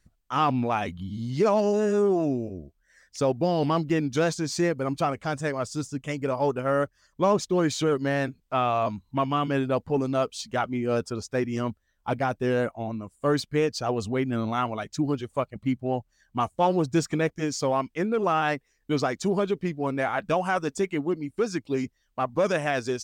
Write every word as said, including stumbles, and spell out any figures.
I'm like, yo. So boom, I'm getting dressed and shit, but I'm trying to contact my sister, can't get a hold of her. Long story short, man, um, my mom ended up pulling up. She got me uh, to the stadium. I got there on the first pitch. I was waiting in the line with like two hundred fucking people. My phone was disconnected, so I'm in the line. There's like two hundred people in there. I don't have the ticket with me physically. My brother has it.